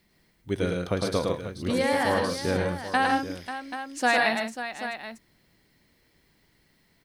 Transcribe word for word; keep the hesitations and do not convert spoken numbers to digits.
with a postdoc. Post yeah. yeah. yeah. Um, um, um, sorry, sorry, sorry. sorry.